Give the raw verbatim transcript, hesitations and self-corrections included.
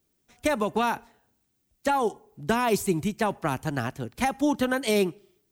แค่บอกว่าเจ้าได้สิ่งที่เจ้าปรารถนาเถิดแค่พูดเท่านั้นเอง